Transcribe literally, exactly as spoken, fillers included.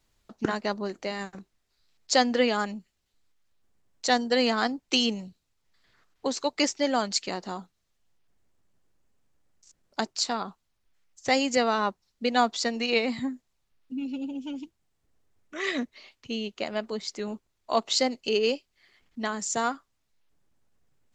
अपना क्या बोलते हैं, चंद्रयान, चंद्रयान तीन, उसको किसने लॉन्च किया था? अच्छा, सही जवाब, बिना ऑप्शन दिए। ठीक है, मैं पूछती हूँ। Option A NASA,